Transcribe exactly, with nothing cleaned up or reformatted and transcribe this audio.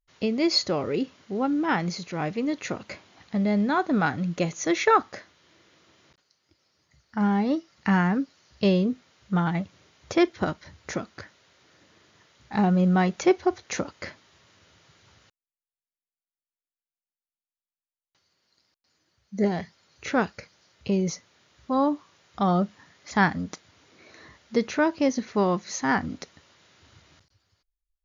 In this story, one man is driving a truck and another man gets a shock. I am in my tip-up truck. I'm in my tip-up truck. The truck is full of sand. The truck is full of sand.